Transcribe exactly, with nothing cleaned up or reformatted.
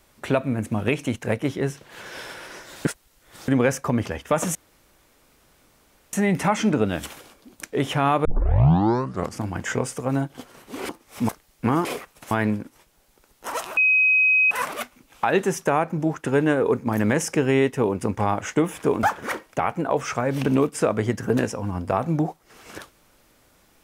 klappen, wenn es mal richtig dreckig ist. Zu dem Rest komme ich gleich. Was ist in den Taschen drin? Ich habe, da ist noch mein Schloss drin, mein altes Datenbuch drin und meine Messgeräte und so ein paar Stifte und Datenaufschreiben benutze, aber hier drin ist auch noch ein Datenbuch.